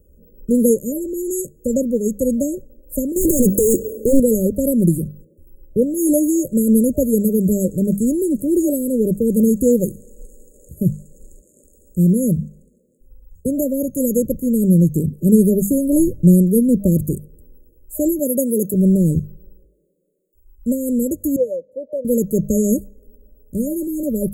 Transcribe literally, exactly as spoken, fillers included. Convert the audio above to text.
நீங்கள் ஆழமான தொடர்பு வைத்திருந்தால் சமாதானத்தை உங்களால் பெற முடியும். உண்மையிலேயே நான் நினைப்பது என்னவென்றால், நமக்கு இன்னும் கூடுதலான ஒரு போதனை தேவை. ஆனால் இந்த வாரத்தில் அதை பற்றி நான் நினைத்தேன். அநேக விஷயங்களை நான் எண்ணி பார்த்தேன். சில வருடங்களுக்கு முன்னால் நான் நடத்திய கூட்டங்களுக்கு பெயர் ஆழமான வாழ்க்கை.